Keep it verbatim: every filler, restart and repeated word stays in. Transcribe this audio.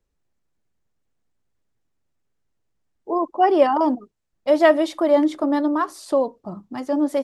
O coreano, eu já vi os coreanos comendo uma sopa, mas eu não sei